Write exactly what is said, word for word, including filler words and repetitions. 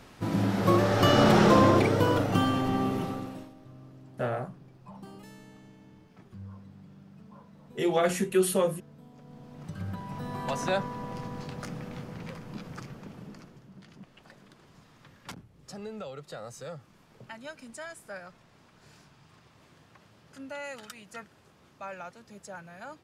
Tá. Eu acho que eu só vi... 왔어요? 찾는다 어렵지 않았어요? 아니요, 괜찮았어요. 근데 우리 이제 말 놔도 되지 않아요?